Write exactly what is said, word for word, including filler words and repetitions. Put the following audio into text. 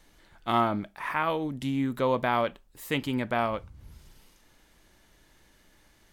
Um, how do you go about thinking about